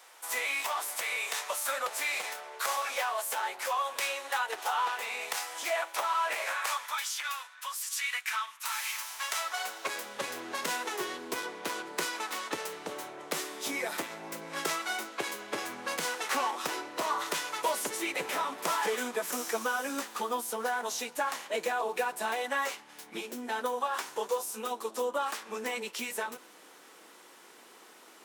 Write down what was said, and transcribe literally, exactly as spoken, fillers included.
T ボス T ボスの T 今夜は最高みんなでパーティー Yeah パーティー乾杯しようボス G で乾杯 Yeahボス G で乾杯夜が深まるこの空の下笑顔が絶えないみんなのはボスの言葉胸に刻む